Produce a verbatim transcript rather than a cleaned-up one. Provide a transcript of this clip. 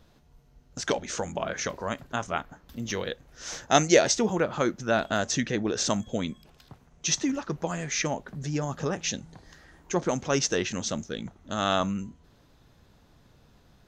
It's got to be from Bioshock, right? Have that. Enjoy it. Um, yeah, I still hold out hope that uh, two K will at some point just do like a Bioshock V R collection. Drop it on PlayStation or something. Um,